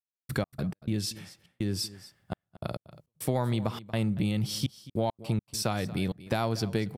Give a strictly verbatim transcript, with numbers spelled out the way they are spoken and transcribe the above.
God. He is, he is uh, for me, behind me, and He walking beside me. That was a big